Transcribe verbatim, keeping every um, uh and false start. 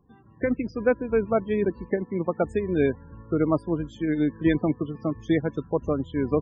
Kemping Sudety to jest bardziej taki kemping wakacyjny, który ma służyć klientom, którzy chcą przyjechać, odpocząć z